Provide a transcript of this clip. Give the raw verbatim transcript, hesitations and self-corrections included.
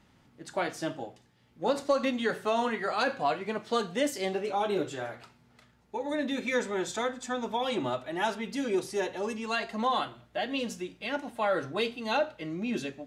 It's quite simple. Once plugged into your phone or your iPod, you're going to plug this into the audio jack. What we're going to do here is we're going to start to turn the volume up, and as we do, you'll see that L E D light come on. That means the amplifier is waking up and music will